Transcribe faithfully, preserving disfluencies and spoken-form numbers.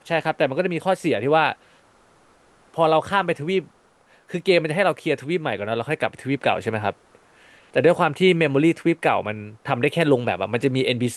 ใช่ครับแต่มันก็จะมีข้อเสียที่ว่าพอเราข้ามไปทวีปคือเกมมันจะให้เราเคลียร์ทวีปใหม่ก่อนนะเราค่อยกลับไปทวีปเก่าใช่ไหมครับแต่ด้วยความที่เมมโมรีทวีปเก่ามันทำได้แค่ลงแบบอะมันจะมี เอ็น พี